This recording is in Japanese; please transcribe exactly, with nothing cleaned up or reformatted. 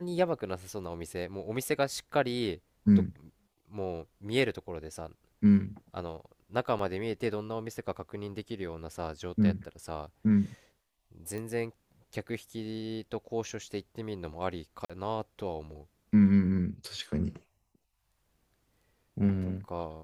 にやばくなさそうなお店、もうお店がしっかりどうん、もう見えるところでさ、うん、あの中まで見えてどんなお店か確認できるようなさ状態やっうん、たらさ、うん。全然客引きと交渉して行ってみるのもありかなとは思うんうんうん。確かに。うう。とん。か